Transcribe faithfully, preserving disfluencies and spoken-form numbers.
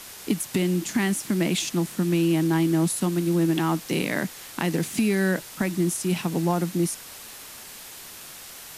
it's been transformational for me. And I know so many women out there either fear pregnancy, have a lot of mis